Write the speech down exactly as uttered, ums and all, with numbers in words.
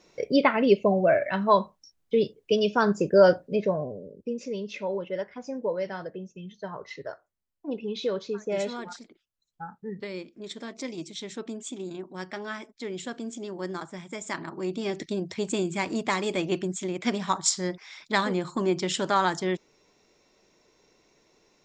意大利风味儿，然后就给你放几个那种冰淇淋球，我觉得开心果味道的冰淇淋是最好吃的。你平时有吃一啊，你些什么说到这里，啊？嗯对你说到这里，就是说冰淇淋，我还刚刚就是你说冰淇淋，我脑子还在想着，我一定要给你推荐一下意大利的一个冰淇淋，特别好吃。然后嗯。你后面就说到了，就是